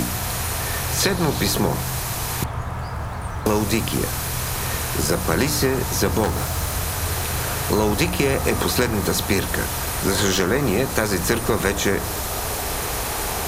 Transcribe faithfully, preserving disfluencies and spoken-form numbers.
Седмо писмо. Лаодикия. Запали се за Бога. Лаодикия е последната спирка. За съжаление, тази църква вече